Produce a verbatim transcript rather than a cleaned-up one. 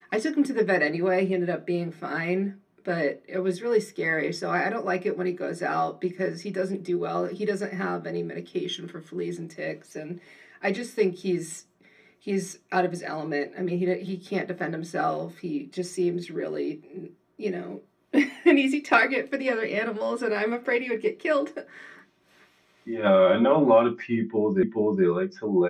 I took him to the vet anyway. He ended up being fine, but it was really scary. So I don't like it when he goes out because he doesn't do well. He doesn't have any medication for fleas and ticks, and I just think he's he's out of his element. I mean, he he can't defend himself. He just seems really, you know, an easy target for the other animals, and I'm afraid he would get killed. Yeah, I know a lot of people, they, people, they like to